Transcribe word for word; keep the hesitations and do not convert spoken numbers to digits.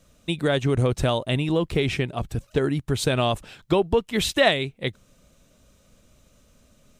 Any Graduate Hotel, any location, up to thirty percent off. Go book your stay at